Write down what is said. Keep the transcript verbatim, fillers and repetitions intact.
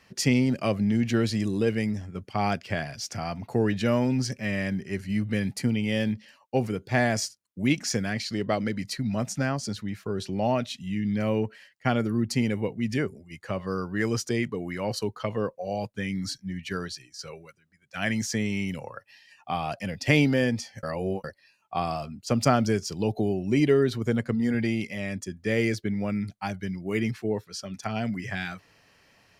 of New Jersey Living, the podcast. I'm Corey Jones, and if you've been tuning in over the past weeks and actually about maybe two months now since we first launched, you know kind of the routine of what we do. We cover real estate, but we also cover all things New Jersey. So whether it be the dining scene or uh, entertainment or, or Um, sometimes it's local leaders within a community, and today has been one I've been waiting for for some time. We have